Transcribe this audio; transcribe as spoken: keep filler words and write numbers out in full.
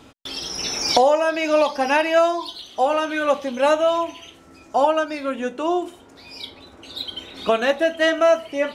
Hola amigos los canarios, hola amigos los timbrados, hola amigos YouTube. Con este tema cien